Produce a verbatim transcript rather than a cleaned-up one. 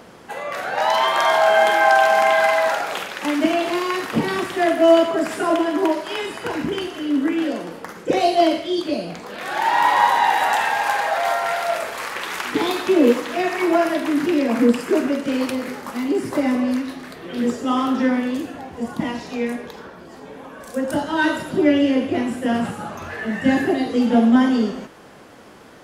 And they have cast their vote for someone who is completely real, David Ige. Thank you, every one of you here who stood with David and his family in this long journey this past year. With the odds clearly against us, and definitely the money